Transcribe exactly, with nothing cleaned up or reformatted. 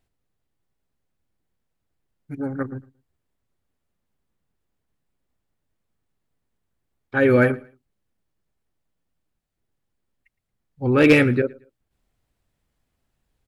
ايوه ايوه. والله جامد يا اسطى.